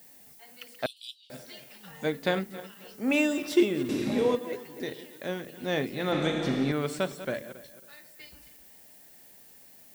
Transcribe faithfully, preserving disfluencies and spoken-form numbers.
Uh, victim? Mewtwo! You're a victim. Uh, no, you're not a victim, you're a suspect.